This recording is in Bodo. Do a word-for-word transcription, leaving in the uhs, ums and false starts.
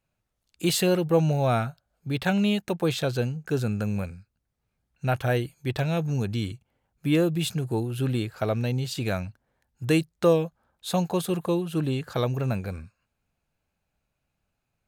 ईसोर ब्रह्मआ बिथांनि तपस्याजों गोजोनदोंमोन, नाथाय बिथाङा बुङो दि बियो विष्णुखौ जुलि खालामनायनि सिगां दैत्य शंखचूड़खौ जुलि खालामग्रोनांगोन।